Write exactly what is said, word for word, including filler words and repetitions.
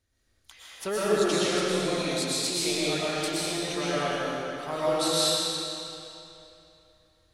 Third was Jeremy Williams, seeking Argentinian driver Carlos